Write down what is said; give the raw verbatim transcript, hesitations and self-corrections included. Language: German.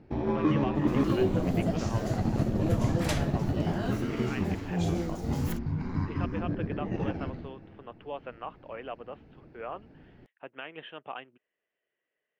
Und hier war die Differenz mit nichts zu Hause. Ich habe ich hab da gedacht, so ist einfach so von Natur aus eine Nachteule, aber das zu hören, hat mir eigentlich schon ein paar Einblicke.